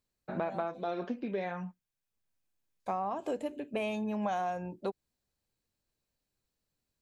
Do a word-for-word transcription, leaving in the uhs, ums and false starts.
bà bà bà có thích Big Bang không? Có, tôi thích Big Bang nhưng mà đúng